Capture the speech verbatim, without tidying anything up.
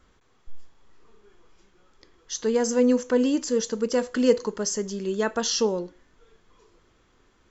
что я звоню в полицию чтобы тебя в клетку посадили я пошел